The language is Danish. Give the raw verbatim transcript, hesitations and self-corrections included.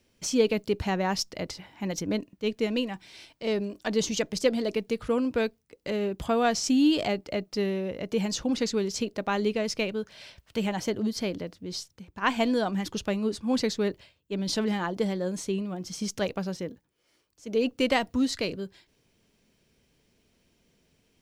Jeg siger ikke, at det er perverst, at han er til mænd. Det er ikke det, jeg mener. Øhm, og det synes jeg bestemt heller ikke, at det Cronenberg øh, prøver at sige, at, at, øh, at det er hans homoseksualitet, der bare ligger i skabet. For det han har selv udtalt, at hvis det bare handlede om, at han skulle springe ud som homoseksuel, jamen så ville han aldrig have lavet en scene, hvor han til sidst dræber sig selv. Så det er ikke det, der er budskabet.